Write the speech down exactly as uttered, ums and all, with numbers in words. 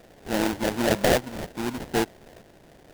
na, na, na base de tudo, foi